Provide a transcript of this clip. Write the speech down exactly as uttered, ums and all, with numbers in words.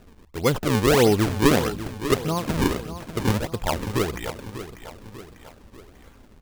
The Western world is bored, but not the possibility of it.